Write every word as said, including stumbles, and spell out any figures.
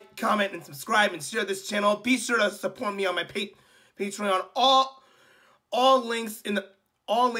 comment, and subscribe, and share this channel. Be sure to support me on my pa Patreon. All, all links in the all links.